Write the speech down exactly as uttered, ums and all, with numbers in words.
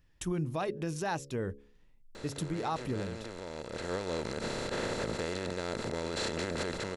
To invite disaster is to be opulent.